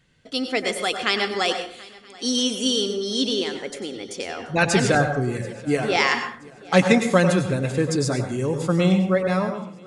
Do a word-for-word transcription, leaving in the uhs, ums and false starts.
Looking for this like kind of like easy medium between the two. That's exactly it. Yeah. Yeah. I think friends with benefits is ideal for me right now.